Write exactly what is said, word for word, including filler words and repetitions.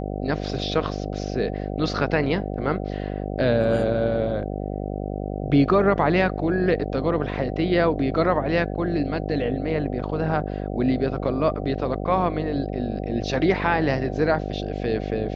نفس الشخص بس نسخة تانية، تمام. تمام. آه بيجرب عليها كل التجارب الحياتية، وبيجرب عليها كل المادة العلمية اللي بياخدها واللي بيتقل- بيتلقاها من ال- ال- الشريحة اللي هتتزرع في ش- في في